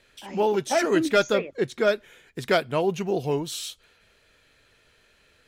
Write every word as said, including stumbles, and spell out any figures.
I, well, it's true. It's got the it. it's got it's got knowledgeable hosts.